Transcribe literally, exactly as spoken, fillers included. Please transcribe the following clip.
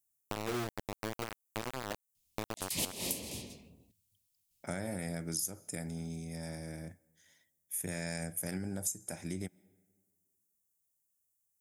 اه يعني بالظبط يعني آه، في في علم النفس التحليلي